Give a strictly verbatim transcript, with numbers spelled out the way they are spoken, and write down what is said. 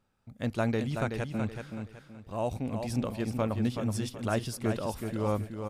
entlang der Lieferketten brauchen und die sind auf jeden Fall noch nicht in Sicht. Gleiches gilt auch für